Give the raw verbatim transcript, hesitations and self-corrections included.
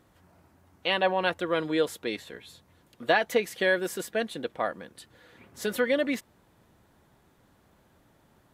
and I won't have to run wheel spacers. That takes care of the suspension department. Since we're going to be